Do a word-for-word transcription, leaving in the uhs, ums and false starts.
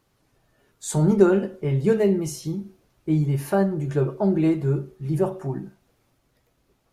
Son idole est Lionel Messi et il est fan du club anglais de Liverpool.